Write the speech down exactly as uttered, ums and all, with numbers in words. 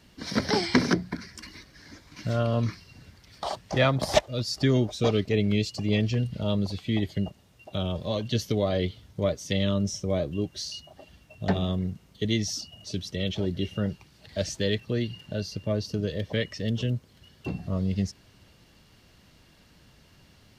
Um, yeah, I'm, I'm still sort of getting used to the engine. Um, there's a few different, uh, oh, just the way, the way it sounds, the way it looks. Um, it is substantially different aesthetically as opposed to the F X engine. Um, you can